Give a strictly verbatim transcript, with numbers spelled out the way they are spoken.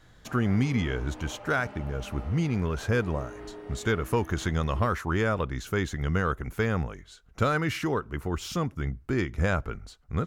Mainstream media is distracting us with meaningless headlines instead of focusing on the harsh realities facing American families. Time is short before something big happens. And